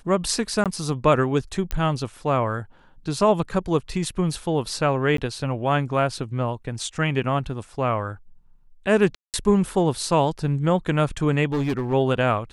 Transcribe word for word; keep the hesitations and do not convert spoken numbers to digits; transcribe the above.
Rub six ounces of butter with two pounds of flour. Dissolve a couple of teaspoons full of saleratus in a wine glass of milk and strain it onto the flour. Add a teaspoonful of salt and milk enough to enable you to roll it out.